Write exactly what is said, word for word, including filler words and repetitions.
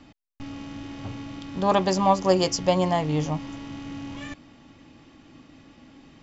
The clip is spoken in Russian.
дура безмозглая, я тебя ненавижу.